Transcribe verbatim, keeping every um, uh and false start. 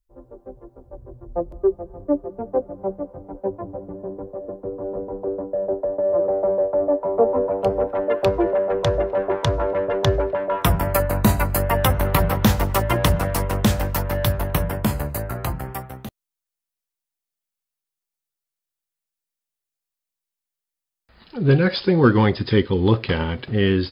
The next thing we're going to take a look at is